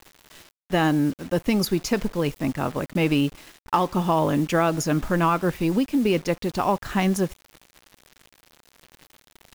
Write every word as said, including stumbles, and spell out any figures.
than the things we typically think of, like maybe alcohol and drugs and pornography. We can be addicted to all kinds of